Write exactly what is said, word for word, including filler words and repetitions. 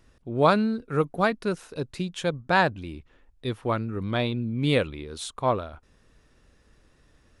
One requiteth a teacher badly if one remain merely a scholar.